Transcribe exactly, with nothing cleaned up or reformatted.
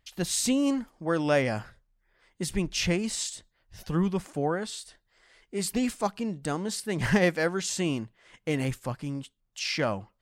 The scene where Leia is being chased through the forest is the fucking dumbest thing I have ever seen in a fucking show.